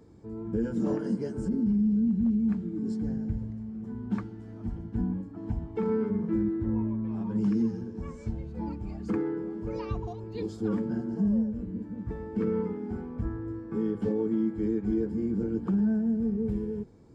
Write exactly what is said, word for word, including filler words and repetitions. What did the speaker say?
If only can see the sky. How many years must one man have before he could hear people cry?